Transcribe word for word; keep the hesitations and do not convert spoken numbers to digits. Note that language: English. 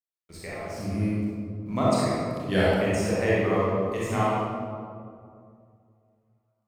Those guys. Months ago, Yeah. and said, "Hey, bro, it's not"